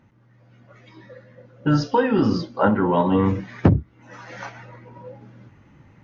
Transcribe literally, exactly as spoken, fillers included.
The display was underwhelming.